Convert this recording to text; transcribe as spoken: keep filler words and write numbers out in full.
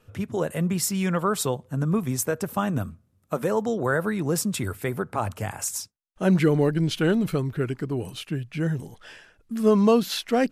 people at N B C Universal, and the movies that define them. Available wherever you listen to your favorite podcasts. I'm Joe Morgenstern, the film critic of the Wall Street Journal. The most striking